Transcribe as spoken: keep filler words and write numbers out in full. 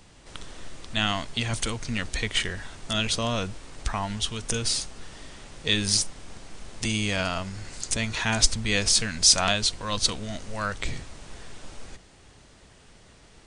Now you have to open your picture. Now there's a lot of problems with this. Is the um, thing has to be a certain size or else it won't work.